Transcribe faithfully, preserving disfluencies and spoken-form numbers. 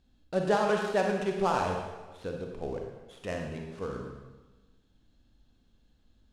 A dollar seventy-five, said the poet, standing firm.